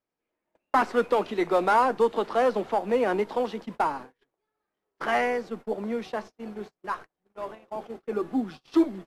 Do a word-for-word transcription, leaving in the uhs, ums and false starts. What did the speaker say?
Passe le temps qu'il est gomma, d'autres treize ont formé un étrange équipage. Treize pour mieux chasser le slark, il aurait rencontré le bouge, choum,